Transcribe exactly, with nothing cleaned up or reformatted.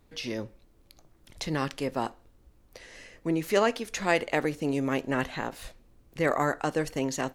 you to not give up. When you feel like you've tried everything, you might not have. There are other things out